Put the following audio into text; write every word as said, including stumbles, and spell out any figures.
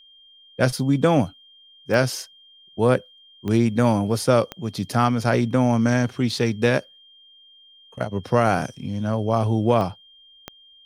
That's what we doing. That's what we doing. What's up with you, Thomas? How you doing, man? Appreciate that. Crap of pride, you know, wahoo wah.